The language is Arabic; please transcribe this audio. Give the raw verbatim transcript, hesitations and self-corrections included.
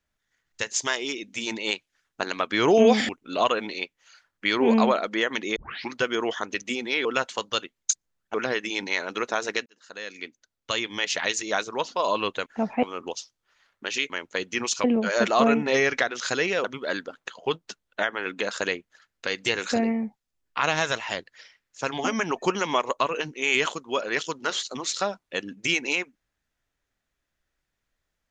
بتاعت اسمها ايه، الدي ان ايه. فلما بيروح امم. الار ان ايه، بيروح امم. اول بيعمل ايه، المفروض ده بيروح عند الدي ان ايه يقول لها اتفضلي. يقول لها يا دي ان ايه، انا دلوقتي عايز اجدد خلايا الجلد. طيب ماشي، عايز ايه، عايز الوصفه؟ قال له تمام، طب حلو. من الوصفه. ماشي، ما ينفع يدي نسخه. حلو، طب الار ان ايه كويس. يرجع للخليه، حبيب قلبك خد اعمل الج- خليه، فيديها للخليه تمام. على هذا الحال. فالمهم انه كل ما الار ان ايه ياخد و... ياخد نفس نسخه الدي ان ايه